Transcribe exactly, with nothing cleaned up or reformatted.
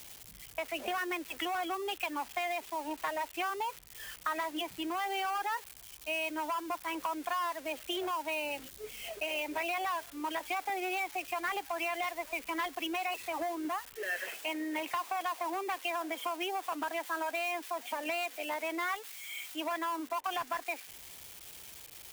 Efectivamente, Club Alumni que nos cede sus instalaciones. A las diecinueve horas eh, nos vamos a encontrar vecinos de... Eh, en realidad, la, como la ciudad está dividida en seccionales, podría hablar de seccional primera y segunda. Claro. En el caso de la segunda, que es donde yo vivo, son Barrio San Lorenzo, Chalet, El Arenal, y bueno, un poco la parte...